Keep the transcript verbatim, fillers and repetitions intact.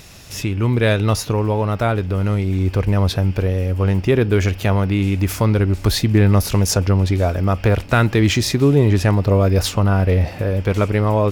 Sì, l'Umbria è il nostro luogo natale dove noi torniamo sempre volentieri e dove cerchiamo di diffondere il più possibile il nostro messaggio musicale, ma per tante vicissitudini ci siamo trovati a suonare eh, per la prima volta